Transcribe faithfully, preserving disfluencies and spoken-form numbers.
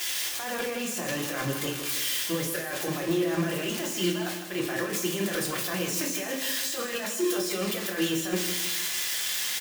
Para realizar el trámite, nuestra compañera Margarita Silva preparó el siguiente reportaje especial sobre la situación que atraviesan